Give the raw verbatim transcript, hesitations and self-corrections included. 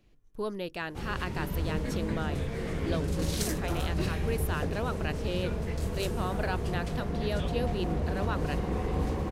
ผู้อำนวยการท่าอากาศยานเชียงใหม่ลงพื้นที่ภายในอาคารผู้โดยสารระหว่างประเทศเตรียมพร้อมรับนักท่องเที่ยวเที่ยวบินระหว่างประเทศ